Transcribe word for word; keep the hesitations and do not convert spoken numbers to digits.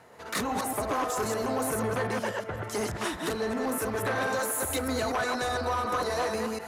Close up, so you know I'm ready. Yeah, you know I'm ready. Just give me a wine and go on for your head.